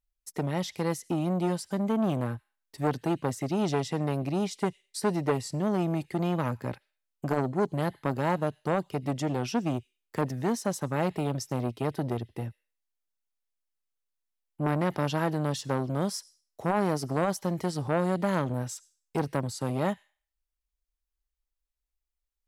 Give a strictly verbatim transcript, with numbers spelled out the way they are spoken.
meškerės į Indijos vandenyną, tvirtai pasiryžę šiandien grįžti su didesniu laimikiu nei vakar. Galbūt net pagavę tokią didžiulę žuvį, kad visą savaitę jiems nereikėtų dirbti. Mane pažadino švelnus, kojas glostantis Hojo delnas ir tamsoje